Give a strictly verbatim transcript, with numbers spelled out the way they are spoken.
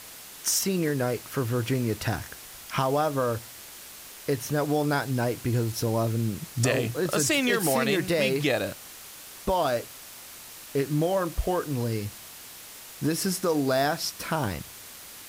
senior night for Virginia Tech. However, it's not, well, not night because it's eleven day. Oh, it's a, a senior it's morning. Senior day, we get it. But it more importantly, this is the last time